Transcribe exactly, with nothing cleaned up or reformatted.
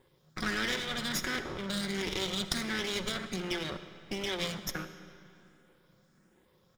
Kolore gordazka bere egiten ari da pinua, pinu beltza.